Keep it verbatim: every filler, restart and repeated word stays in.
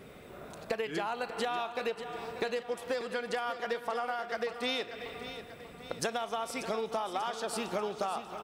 कदे जालत जा, कदे कदे पुठते हुजण जा, कदे फलाना, कदे तीर। जनाजा असी खणू था, लाश असी खणू था।